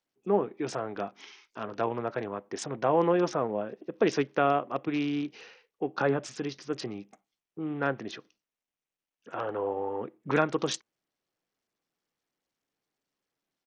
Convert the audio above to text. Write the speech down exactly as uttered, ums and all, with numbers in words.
の予算があの ダオ の中にはあって、その ダオ の予算はやっぱりそういったアプリを開発する人たちに、ん、なんて言うんでしょう、あの、グラントとし